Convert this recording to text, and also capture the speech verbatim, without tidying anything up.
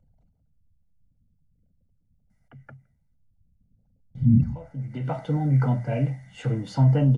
Limitrophe du département du Cantal sur une centaine